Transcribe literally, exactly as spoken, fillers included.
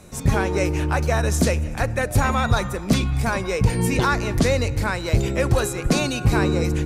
Kanye, I gotta say, at that time I'd like to meet Kanye. See, I invented Kanye, it wasn't any Kanye's.